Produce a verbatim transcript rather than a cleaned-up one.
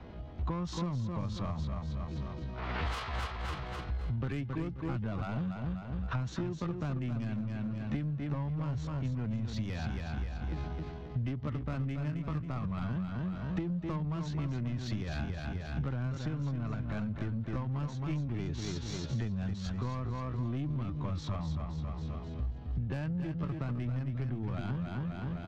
kosong kosong. Berikut adalah hasil pertandingan tim Thomas Indonesia. Di pertandingan pertama, tim Thomas Indonesia berhasil mengalahkan tim Thomas Inggris dengan skor lima kosong. Dan di pertandingan kedua,